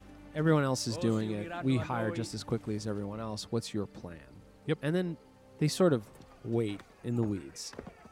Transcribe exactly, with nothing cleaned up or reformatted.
Everyone else is doing it. We hire just as quickly as everyone else. What's your plan? Yep. And then they sort of wait in the weeds.